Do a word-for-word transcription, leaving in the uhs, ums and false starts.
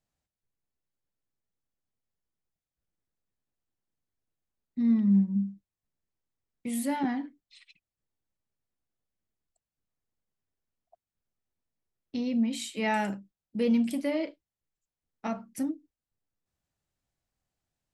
Hmm, güzel. İyiymiş. Ya benimki de attım.